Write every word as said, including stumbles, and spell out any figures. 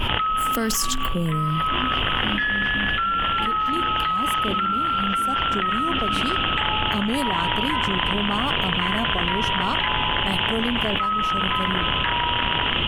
First quarter. કેટલી ખાસ કરીને હિંસક ચોરીઓ પછી અમે રાત્રિ જૂથોમાં અમારા પડોશમાં પેટ્રોલિંગ કરવાનું શરૂ કર્યું.